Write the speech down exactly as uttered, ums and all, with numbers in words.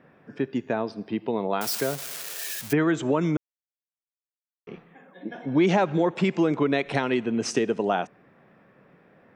fifty thousand people in Alaska. There is one million. We have more people in Gwinnett County than the state of Alaska.